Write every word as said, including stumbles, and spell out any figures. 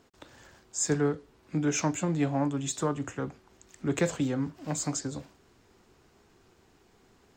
C'est le de champion d'Iran de l'histoire du club, le quatrième en cinq saisons.